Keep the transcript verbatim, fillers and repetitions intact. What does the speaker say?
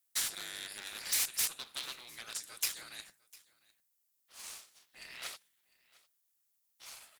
Eh, è stata un po' lunga la situazione.